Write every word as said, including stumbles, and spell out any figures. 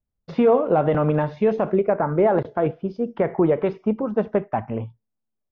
La denominació s'aplica també a l'espai físic que acull aquest tipus d'espectacle.